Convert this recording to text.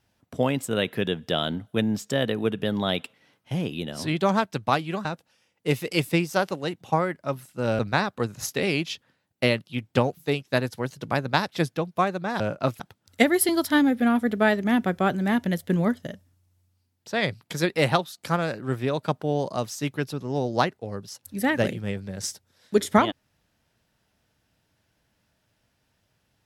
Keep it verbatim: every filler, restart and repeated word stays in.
points that I could have done, when instead it would have been like, hey, you know. So you don't have to buy, you don't have, if if he's at the late part of the map or the stage, and you don't think that it's worth it to buy the map, just don't buy the map. Uh, of Every single time I've been offered to buy the map, I bought in the map, and it's been worth it. Same, because it, it helps kind of reveal a couple of secrets with the little light orbs exactly. that you may have missed. Which probably... Yeah.